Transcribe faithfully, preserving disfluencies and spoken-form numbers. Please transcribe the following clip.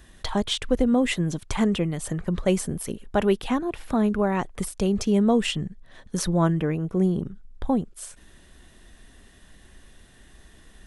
touched with emotions of tenderness and complacency, but we cannot find whereat this dainty emotion, this wandering gleam, points.